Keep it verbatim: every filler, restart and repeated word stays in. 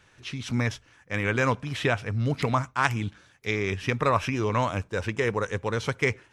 chismes, a nivel de noticias, es mucho más ágil. Eh, siempre lo ha sido, ¿no? Este, así que por, por eso es que